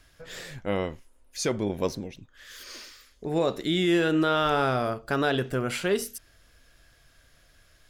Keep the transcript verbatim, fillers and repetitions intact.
Все было возможно. Вот, и на канале тэ вэ шесть